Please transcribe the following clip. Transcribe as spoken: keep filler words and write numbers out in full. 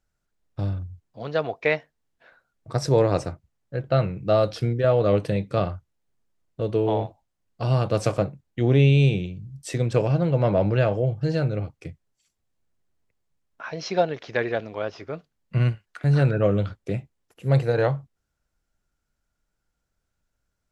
아, 혼자 먹게? 같이 먹으러 가자. 일단 나 준비하고 나올 테니까 너도. 어. 아, 나 잠깐 요리 지금 저거 하는 것만 마무리하고 한 시간 내로 갈게. 한 시간을 기다리라는 거야, 지금? 응, 한 시간 내로 얼른 갈게. 좀만 기다려.